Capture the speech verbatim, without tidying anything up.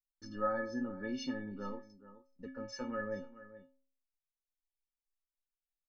drives innovation and growth, the consumer rate.